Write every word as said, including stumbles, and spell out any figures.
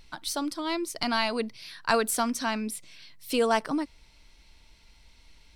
much sometimes, and I would I would sometimes feel like, oh my